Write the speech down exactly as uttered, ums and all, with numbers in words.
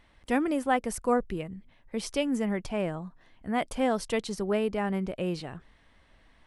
Germany's like a scorpion. Her sting's in her tail, and that tail stretches away down into Asia.